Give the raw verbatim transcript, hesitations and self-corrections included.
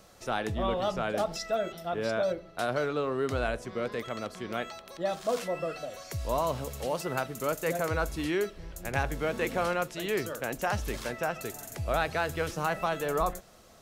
Excited, you oh, look I'm, excited. I'm stoked, I'm yeah. stoked. I heard a little rumor that it's your birthday coming up soon, right? Yeah, both of our birthdays. Well, awesome. Happy birthday yeah. coming up to you, and happy birthday coming up to Thank you. you Fantastic, fantastic. All right, guys, give us a high five there, Rob.